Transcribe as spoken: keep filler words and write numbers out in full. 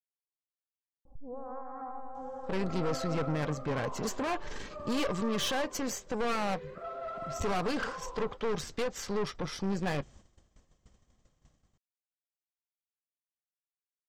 справедливое судебное разбирательство и вмешательство силовых структур, спецслужб, уж не знаю,